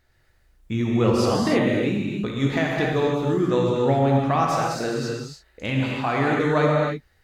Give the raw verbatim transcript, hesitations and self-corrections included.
You will someday, maybe, but you have to go through those growing processes and hire the right